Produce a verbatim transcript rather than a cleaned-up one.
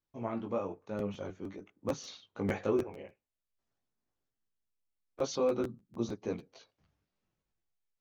هم عنده بقى وبتاع ومش عارف ايه وكده، بس كان بيحتويهم يعني. بس هو ده الجزء التالت.